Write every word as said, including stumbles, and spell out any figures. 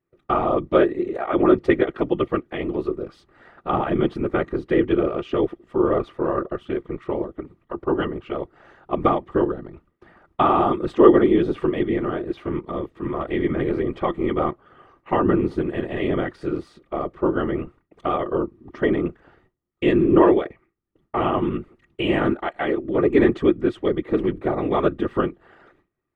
Uh, but I want to take a couple different angles of this. Uh, I mentioned the fact because Dave did a, a show for us for our, our State of Control, our, our programming show about programming. Um, the story we're going to use is from A V N, right? It's from uh, from uh, A V Magazine, talking about Harman's and, and A M X's uh, programming uh, or training in Norway. Um, and I, I want to get into it this way because we've got a lot of different